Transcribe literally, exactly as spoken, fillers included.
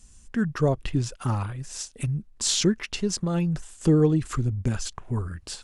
Peter dropped his eyes and searched his mind thoroughly for the best words.